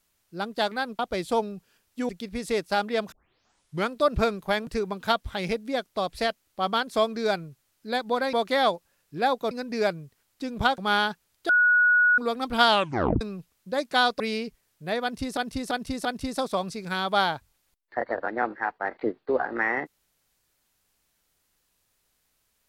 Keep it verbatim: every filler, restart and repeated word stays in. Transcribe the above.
หลังจากนั้นไปส่งอยู่กิจพิเศษสามเหลี่ยมเมืองต้นเพิงแขวงถือบังคับให้เฮ็ดเวียกตอบแชทประมาณสองเดือนและบ่ได้บ่แก้วแล้วก็เงินเดือนจึงพักมาหลวงน้ำพาได้กล่าวตรีในวันที่วันที่วันที่วันที่ยี่สิบสองสิงหาว่าถ้าจะก็ยอมรับว่าถูกตัวมา